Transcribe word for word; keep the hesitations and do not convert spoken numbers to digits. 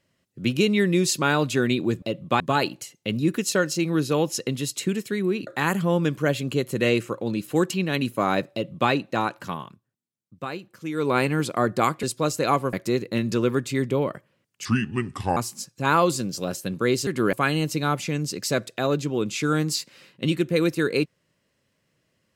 Begin your new smile journey with at Byte, and you could start seeing results in just two to three weeks. At-home impression kit today for only fourteen ninety-five at byte dot com. Byte clear liners are doctors, plus they offer protected and delivered to your door. Treatment costs thousands less than braces. Direct financing options, accept eligible insurance, and you could pay with your H.